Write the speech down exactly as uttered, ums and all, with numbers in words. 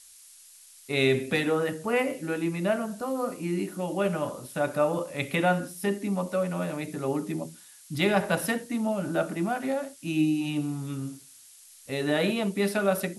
Eh, pero después lo eliminaron todo y dijo, bueno, se acabó, es que eran séptimo, octavo y noveno, viste, lo último. Llega hasta séptimo la primaria y mm, eh, de ahí empieza la secundaria.